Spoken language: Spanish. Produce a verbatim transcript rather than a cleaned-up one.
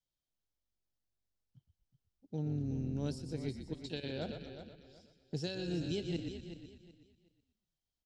Un, no es ese que escuche. ¿Ah? Ese es de diez de diez.